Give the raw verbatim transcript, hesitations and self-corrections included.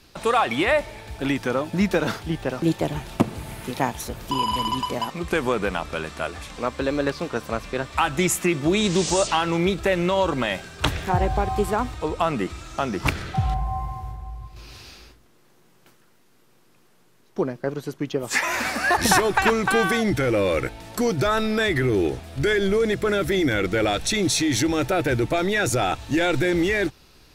Natural e? Literă. Literă. Literă. Literă. Rar să fie de litera. Nu te văd în apele tale. În apele mele sunt, că-s transpirat. A distribui după anumite norme. Care partizan? Andy. Andy. Spune, că ai vrut să spui ceva. Jocul cuvintelor cu Dan Negru. De luni până vineri, de la cinci și jumătate după amiaza, iar de miercuri